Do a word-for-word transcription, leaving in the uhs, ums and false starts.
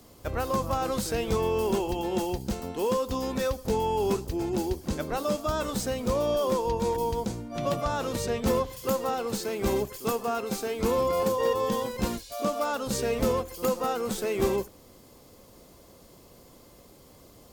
É pra louvar o Senhor, todo o meu corpo. É pra louvar o Senhor, louvar o Senhor, louvar o Senhor, louvar o Senhor, louvar o Senhor, louvar o Senhor.